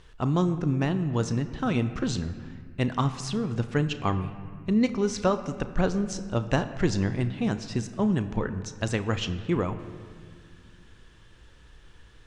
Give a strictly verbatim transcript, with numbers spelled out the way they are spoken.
Among the men was an Italian prisoner, an officer of the French army, and Nicholas felt that the presence of that prisoner enhanced his own importance as a Russian hero.